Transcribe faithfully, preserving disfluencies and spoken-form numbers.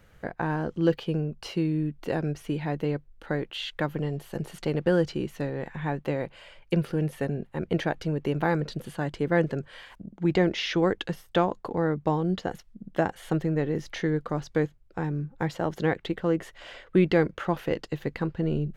uh, looking to um, see how they approach governance and sustainability, so how their influence and um, interacting with the environment and society around them. We don't short a stock or a bond. That's that's something that is true across both um, ourselves and our equity colleagues. We don't profit if a company